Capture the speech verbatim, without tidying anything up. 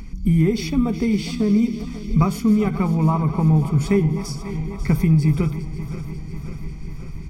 I eixa mateixa nit va somiar que volava com els ocells, que fins i tot